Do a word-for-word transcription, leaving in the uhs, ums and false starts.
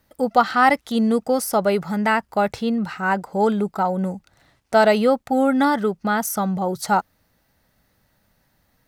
उपहार किन्नुको सबैभन्दा कठिन भाग हो लुकाउनु, तर यो पूर्ण रूपमा सम्भव छ।